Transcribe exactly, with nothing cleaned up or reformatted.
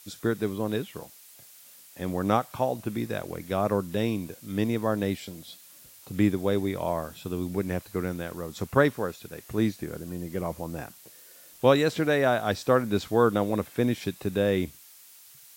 the spirit that was on Israel. And we're not called to be that way. God ordained many of our nations to be the way we are so that we wouldn't have to go down that road. So pray for us today. Please do. I didn't mean to get off on that. Well, yesterday I, I started this word, and I want to finish it today